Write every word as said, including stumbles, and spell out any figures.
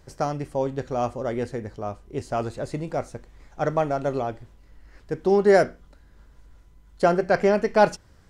पाकिस्तान की फौज के खिलाफ और आई एस आई के खिलाफ ये साजिश असी नहीं कर सके अरबां डॉलर ला के, तो तू तो चंद टकियां ते कर